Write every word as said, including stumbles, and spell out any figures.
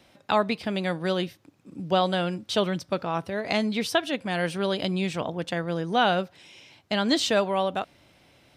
are becoming a really well-known children's book author, and your subject matter is really unusual, which I really love. And on this show, we're all about